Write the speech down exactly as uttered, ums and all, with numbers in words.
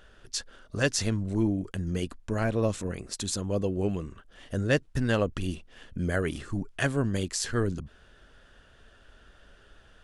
Let him woo and make bridal offerings to some other woman, and let Penelope marry whoever makes her the